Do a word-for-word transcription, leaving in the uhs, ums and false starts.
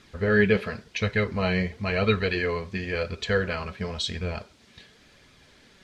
Very different. Check out my, my other video of the, uh, the teardown if you want to see that.